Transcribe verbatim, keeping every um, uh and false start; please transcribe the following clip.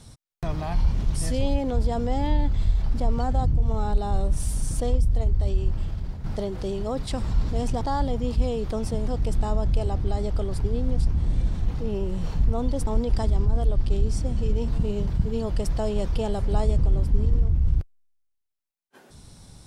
¿Hablar? Sí, nos llamé llamada como a las seis treinta y ocho. Es la le dije, y entonces dijo que estaba aquí a la playa con los niños. Y ¿dónde es la única llamada lo que hice? Y dijo, y dijo que estoy aquí a la playa con los niños.